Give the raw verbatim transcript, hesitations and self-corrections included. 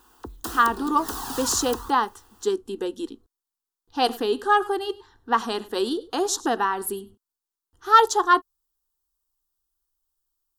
هر دو رو به شدت جدی بگیرید. حرفه‌ای کار کنید و حرفه‌ای عشق بورزید. هر چقدر